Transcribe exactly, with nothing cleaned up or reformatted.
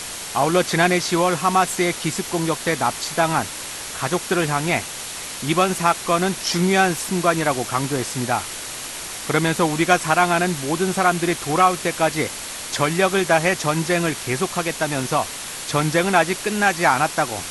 아울러 지난해 시월 하마스의 기습 공격 때 납치당한 가족들을 향해 이번 사건은 중요한 순간이라고 강조했습니다. 그러면서 우리가 사랑하는 모든 사람들이 돌아올 때까지 전력을 다해 전쟁을 계속하겠다면서 전쟁은 아직 끝나지 않았다고